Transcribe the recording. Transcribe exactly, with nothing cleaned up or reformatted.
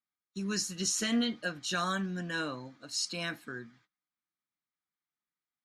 He was the descendant of John Monod of Stamford.